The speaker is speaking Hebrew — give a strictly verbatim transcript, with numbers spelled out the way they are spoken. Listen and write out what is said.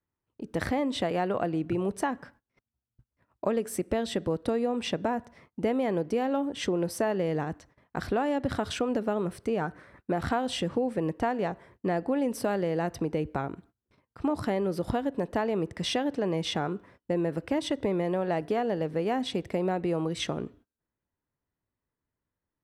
ייתכן שהיה לו אליבי מוצק. אולג סיפר שבאותו יום שבת דמיאן הודיע לו שהוא נוסע לאילת, אך לא היה בכך שום דבר מפתיע, מאחר שהוא ונטליה נהגו לנסוע לאילת מדי פעם. כמו כן, הוא זוכר את נטליה מתקשרת לנאשם ומבקשת ממנו להגיע ללוויה שהתקיימה ביום ראשון.